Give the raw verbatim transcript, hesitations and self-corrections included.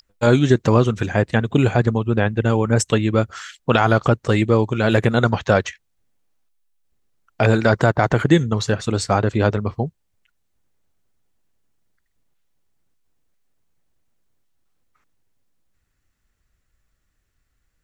يوجد توازن في الحياة، يعني كل حاجة موجودة عندنا وناس طيبة والعلاقات طيبة وكلها، لكن أنا محتاج. هل تعتقدين أنه سيحصل السعادة في هذا المفهوم؟